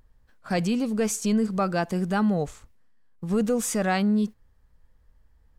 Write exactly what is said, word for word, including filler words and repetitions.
ходили в гостиных богатых домов. Выдался ранний